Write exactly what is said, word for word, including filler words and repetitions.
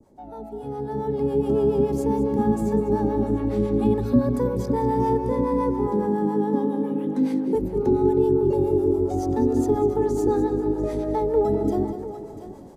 Of yellow leaves and gossamer in autumn's leather world, with morning mist and silver sun and winter